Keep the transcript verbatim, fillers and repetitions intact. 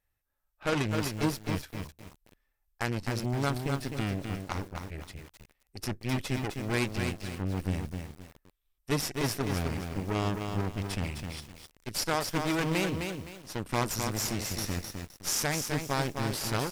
Holiness is beautiful, and it has nothing to do with outward beauty. It's a beauty that radiates from within. This is the way the world will be changed. It starts with you and me. Saint Francis of Assisi said, sanctify yourself